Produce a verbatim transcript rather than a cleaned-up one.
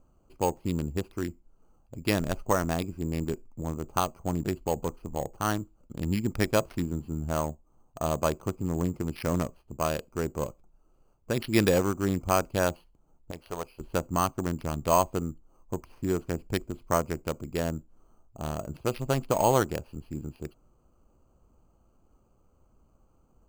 baseball team in history. Again, Esquire magazine named it one of the top twenty baseball books of all time. And you can pick up Seasons in Hell uh, by clicking the link in the show notes to buy it. Great book. Thanks again to Evergreen Podcast. Thanks so much to Seth Mockerman, John Dawson. Hope to see those guys pick this project up again. Uh, and special thanks to all our guests in Season six.